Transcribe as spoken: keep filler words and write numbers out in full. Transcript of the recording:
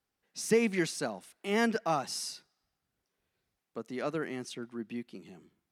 Save yourself and us." But the other answered, rebuking him,